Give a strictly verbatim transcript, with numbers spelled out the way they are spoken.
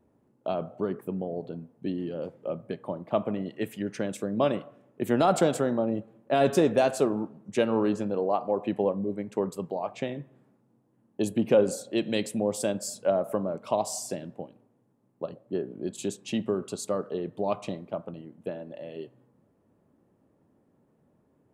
uh, break the mold and be a, a Bitcoin company if you're transferring money. If you're not transferring money, and I'd say that's a general reason that a lot more people are moving towards the blockchain, is because it makes more sense uh, from a cost standpoint. Like it, it's just cheaper to start a blockchain company than a